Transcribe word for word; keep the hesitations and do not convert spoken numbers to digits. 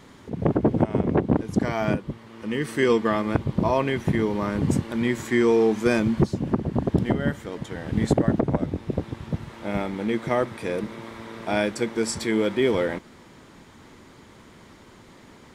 Um, it's got a new fuel grommet, all new fuel lines, a new fuel vent, a new air filter, a new spark plug, um, a new carb kit. I took this to a dealer.